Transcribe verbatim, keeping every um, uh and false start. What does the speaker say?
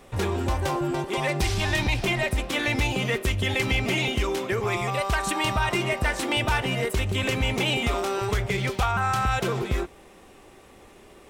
He dey tickling me, he dey tickling me, he dey tickling me, me yo. The way you dey touch me body, dey touch me body, dey tickling me, me yo. Wake you bad, oh you.